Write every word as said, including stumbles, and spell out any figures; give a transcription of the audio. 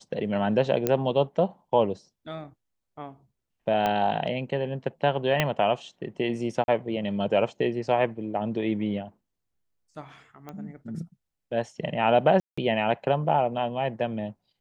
تقريبا ما عندهاش اجزاء مضاده خالص. اه اه فايا كان اللي انت بتاخده يعني ما تعرفش ت- تاذي صاحب، يعني ما تعرفش تاذي صاحب اللي عنده اي بي يعني. صح، عامة اجابتك صح. بس يعني على بقى يعني على الكلام بقى على انواع الدم يعني.